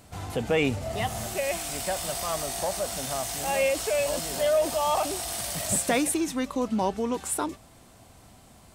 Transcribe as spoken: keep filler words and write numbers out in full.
To be. Yep. Okay. You're cutting the farmer's profits in half. Oh yeah, true. They're all gone. Stacey's record mob will look something